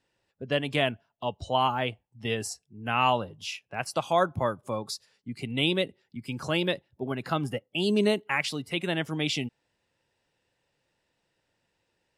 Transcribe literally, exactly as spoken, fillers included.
But then again, apply this knowledge. That's the hard part, folks. You can name it, you can claim it, but when it comes to aiming it, actually taking that information